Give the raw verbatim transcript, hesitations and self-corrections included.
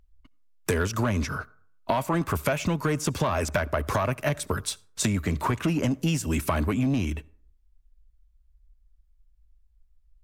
There's Grainger, offering professional-grade supplies backed by product experts so you can quickly and easily find what you need.